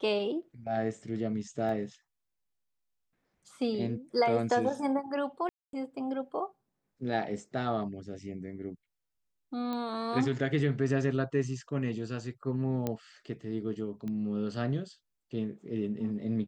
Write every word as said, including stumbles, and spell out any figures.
la destruye amistades. Sí, ¿la estás Entonces, haciendo en grupo? ¿La hiciste en grupo? la estábamos haciendo en grupo. Mm, Resulta que yo empecé a hacer la tesis con ellos hace como, ¿qué te digo yo? Como dos años, que en, en- en mi